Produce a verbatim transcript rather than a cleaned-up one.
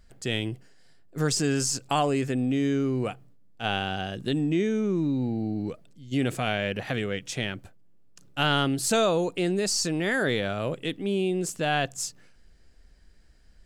versus Ali, the new, uh, the new unified heavyweight champ. Um, so in this scenario, it means that